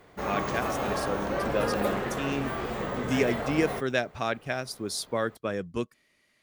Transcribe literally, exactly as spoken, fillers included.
podcast that I started in two thousand nineteen. The idea for that podcast was sparked by a book